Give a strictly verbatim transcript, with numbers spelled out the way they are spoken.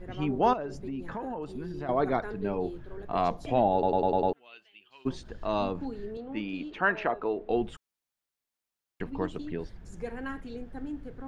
he was the co-host, and this is how I got to know uh, Paul, was the host of the Turnchuckle Old School, which of course appeals